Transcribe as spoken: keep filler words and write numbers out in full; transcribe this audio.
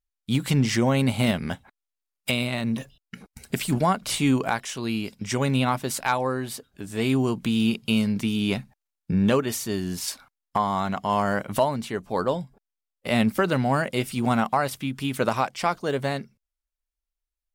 you can join him. And if you want to actually join the office hours, they will be in the notices on our volunteer portal. And furthermore, if you want to R S V P for the hot chocolate event,